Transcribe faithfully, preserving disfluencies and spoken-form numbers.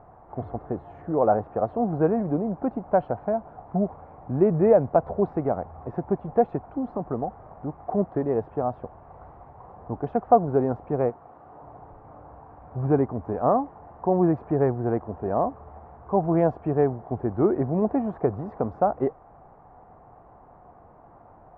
concentré sur la respiration, vous allez lui donner une petite tâche à faire pour l'aider à ne pas trop s'égarer. Et cette petite tâche, c'est tout simplement de compter les respirations. Donc à chaque fois que vous allez inspirer, vous allez compter un. Quand vous expirez, vous allez compter un. Quand vous réinspirez, vous comptez deux. Et vous montez jusqu'à dix comme ça. Et